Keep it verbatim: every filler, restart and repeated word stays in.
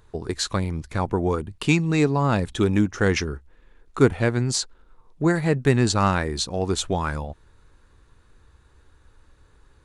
exclaimed Cowperwood, keenly alive to a new treasure. Good heavens! Where had been his eyes all this while?